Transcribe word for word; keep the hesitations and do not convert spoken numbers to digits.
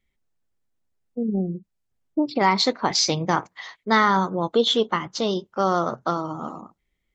嗯，听起来是可行的。那我必须把这一个呃